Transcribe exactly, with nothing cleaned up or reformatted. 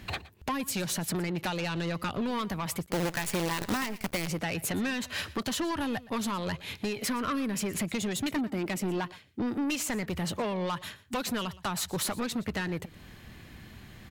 Paitsi jos sä oot semmoinen italiano, joka luontevasti puhuu käsillään. Mä ehkä teen sitä itse myös, mutta suurelle osalle niin se on aina se kysymys, mitä mä teen käsillä, missä ne pitäisi olla, voiko ne olla taskussa, voiko mä pitää niitä